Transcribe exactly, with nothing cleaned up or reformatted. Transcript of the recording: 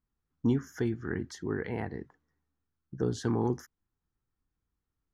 New favorites were added, though some old